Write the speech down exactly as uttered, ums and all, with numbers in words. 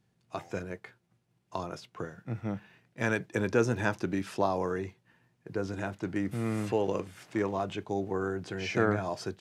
authentic, honest prayer. Mm-hmm. And it and it doesn't have to be flowery. It doesn't have to be mm. full of theological words or anything sure. else. It